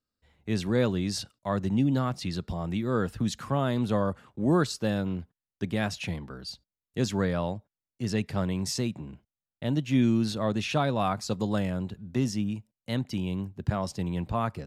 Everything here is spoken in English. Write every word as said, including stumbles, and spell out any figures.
Israelis are the new Nazis upon the earth, whose crimes are worse than the gas chambers. Israel is a cunning Satan, and the Jews are the Shylocks of the land, busy emptying the Palestinian pockets.